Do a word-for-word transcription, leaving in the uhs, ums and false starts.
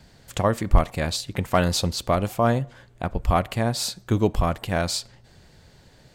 Photography Podcast. You can find us on Spotify, Apple Podcasts, Google Podcasts,